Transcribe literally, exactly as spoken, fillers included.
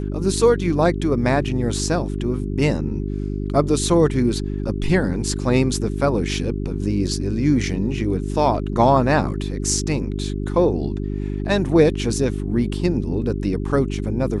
of the sort you like to imagine yourself to have been, of the sort whose appearance claims the fellowship of these illusions you had thought gone out, extinct, cold, and which, as if rekindled at the approach of another